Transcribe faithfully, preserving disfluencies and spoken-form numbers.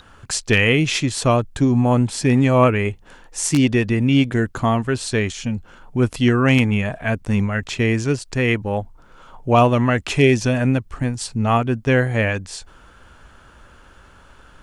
Next day she saw two Monsignori seated in eager conversation with Urania at the Marchesa's table, while the Marchesa and the prince nodded their heads.